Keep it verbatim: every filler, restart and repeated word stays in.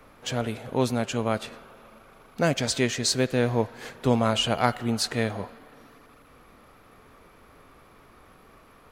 začali označovať najčastejšie svätého Tomáša Akvinského.